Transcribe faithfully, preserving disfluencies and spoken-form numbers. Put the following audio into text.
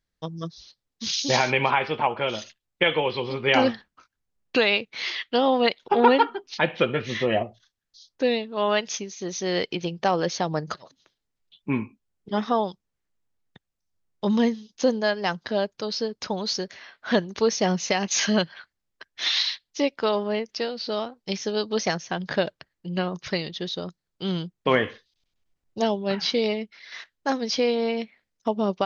嗯，你还你们还说逃课了，不要跟我说是这对样，对，然后我们我们还真的是这样。对我们其实是已经到了校门口，嗯，然后我们真的两个都是同时很不想下车，结果我们就说你是不是不想上课？然后朋友就说嗯，对，那我们去，那我们去跑跑吧。